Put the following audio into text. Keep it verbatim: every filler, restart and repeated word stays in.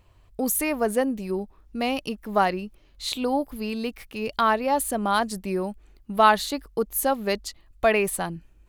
ਉਸੇ ਵਜ਼ਨ ਦਿਓ ਮੈਂ ਇਕ ਵਾਰੀ ਸ਼ਲੋਕ ਵੀ ਲਿਖ ਕੇ ਆਰੀਆ ਸਮਾਜ ਦਿਓ ਵਾਰਸ਼ਿਕ ਉਤਸਵ ਵਿਚ ਪੜ੍ਹੇ ਸਨ.